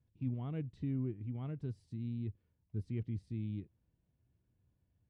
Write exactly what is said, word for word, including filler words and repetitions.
he wanted to he wanted to see the C F T C